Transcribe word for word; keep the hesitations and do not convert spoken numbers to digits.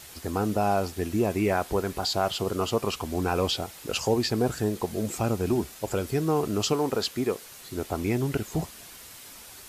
Las demandas del día a día pueden pasar sobre nosotros como una losa. Los hobbies emergen como un faro de luz, ofreciendo no solo un respiro, sino también un refugio.